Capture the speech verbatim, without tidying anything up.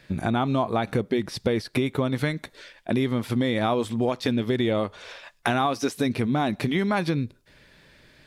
And I'm not like a big space geek or anything. And even for me, I was watching the video and I was just thinking, man, can you imagine